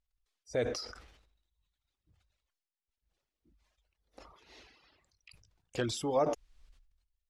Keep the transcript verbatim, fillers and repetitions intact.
sept. Quelle sourate